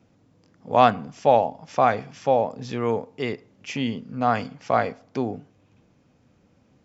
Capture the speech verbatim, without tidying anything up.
one four five four zero eight three nine five two